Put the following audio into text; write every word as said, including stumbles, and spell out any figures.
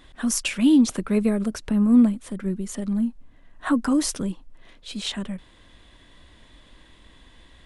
How strange the graveyard looks by moonlight, said Ruby suddenly. How ghostly. She shuddered.